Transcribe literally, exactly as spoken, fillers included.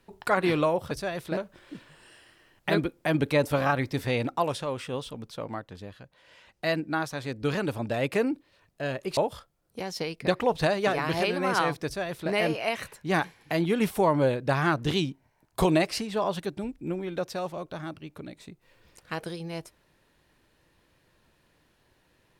cardioloog, het twijfelen. En, be- en bekend van Radio T V en alle socials, om het zo maar te zeggen. En naast haar zit Dorende van Dijken. Uh, ik hoog. Ja, zeker. Dat klopt, hè? Ja, ja, ik begin ineens even te twijfelen. Nee, en, echt. Ja, en jullie vormen de H drie-connectie, zoals ik het noem. Noemen jullie dat zelf ook, de H drie-connectie? H drie net.